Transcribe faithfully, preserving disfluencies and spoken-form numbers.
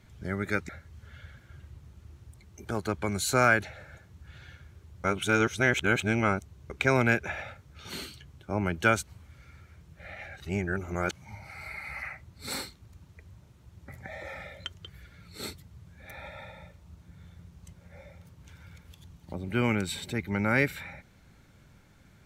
There we got the belt up on the side. Killing it. All my dust. The engine on it. What I'm doing is taking my knife,